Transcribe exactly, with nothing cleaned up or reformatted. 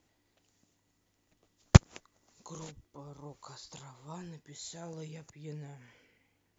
группа рок острова написала я пьяна